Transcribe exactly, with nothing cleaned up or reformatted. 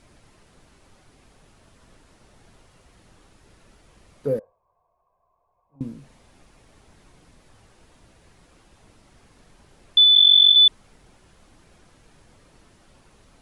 对，嗯，